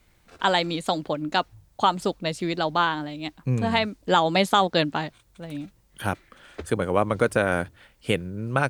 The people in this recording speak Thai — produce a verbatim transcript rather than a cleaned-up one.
อะไรมีส่งผลกับความสุขในชีวิตเราบ้างอะไรเงี้ยเพื่อให้เราไม่เศร้าเกินไปอะไรเงี้ยครับคือหมายความว่ามันก็จะเห็นมาก